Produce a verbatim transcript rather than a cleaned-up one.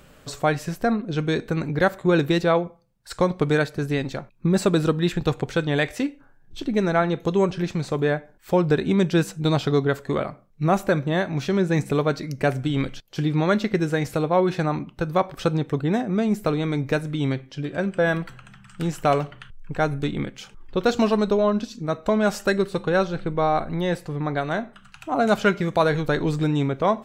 file system, żeby ten GraphQL wiedział, skąd pobierać te zdjęcia. My sobie zrobiliśmy to w poprzedniej lekcji, czyli generalnie podłączyliśmy sobie folder images do naszego GraphQL-a. Następnie musimy zainstalować Gatsby Image, czyli w momencie, kiedy zainstalowały się nam te dwa poprzednie pluginy, my instalujemy Gatsby Image, czyli npm install Gatsby Image. To też możemy dołączyć, natomiast z tego co kojarzę chyba nie jest to wymagane, ale na wszelki wypadek tutaj uwzględnimy to.